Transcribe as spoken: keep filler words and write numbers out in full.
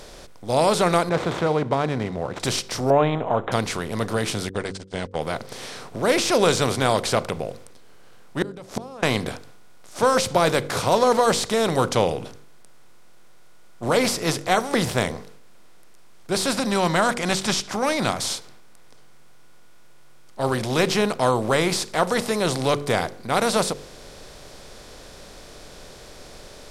Laws are not necessarily binding anymore. It's destroying our country. Immigration is a great example of that. Racialism is now acceptable. We are defined first by the color of our skin, we're told. Race is everything. This is the new America, and it's destroying us. Our religion, our race, everything is looked at, not as us.